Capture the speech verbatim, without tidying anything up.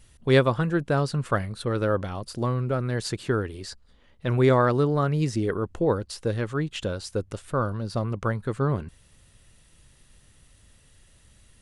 We have one hundred thousand francs or thereabouts loaned on their securities, and we are a little uneasy at reports that have reached us that the firm is on the brink of ruin.